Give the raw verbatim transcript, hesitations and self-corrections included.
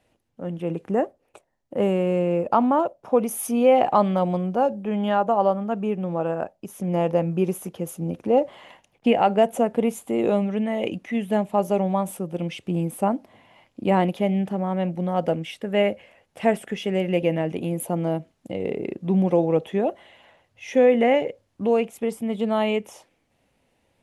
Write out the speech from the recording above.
öncelikle. Ee, ama polisiye anlamında dünyada alanında bir numara isimlerden birisi kesinlikle. Ki Agatha Christie ömrüne iki yüzden fazla roman sığdırmış bir insan. Yani kendini tamamen buna adamıştı ve ters köşeleriyle genelde insanı e, dumura uğratıyor. Şöyle Doğu Ekspresi'nde cinayet,